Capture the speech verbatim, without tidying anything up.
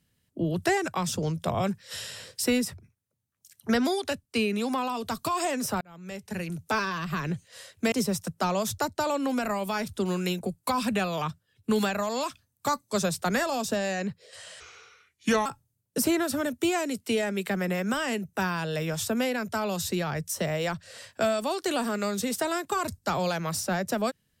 uuteen asuntoon. Siis me muutettiin jumalauta kahdensadan metrin päähän metisestä talosta. Talon numero on vaihtunut niin kuin kahdella numerolla, kakkosesta neloseen. Ja siinä on semmoinen pieni tie, mikä menee mäen päälle, jossa meidän talo sijaitsee. Ja ö, Voltillahan on siis tällainen kartta olemassa, että sä voit